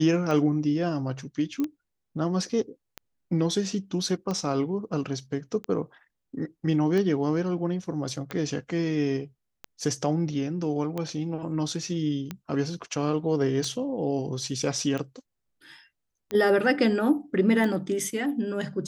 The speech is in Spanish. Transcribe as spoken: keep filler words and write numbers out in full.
ir algún día a Machu Picchu. Nada más que no sé si tú sepas algo al respecto, pero mi, mi novia llegó a ver alguna información que decía que se está hundiendo o algo así. No, no sé si habías escuchado algo de eso o si sea cierto. La verdad que no, primera noticia, no he escuchado